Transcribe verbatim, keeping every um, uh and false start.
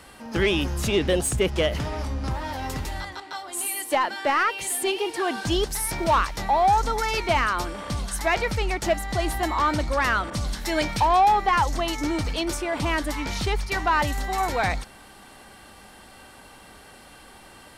Three, two, then stick it. Step back, sink into a deep squat, all the way down. Spread your fingertips, place them on the ground. Feeling all that weight move into your hands as you shift your body forward.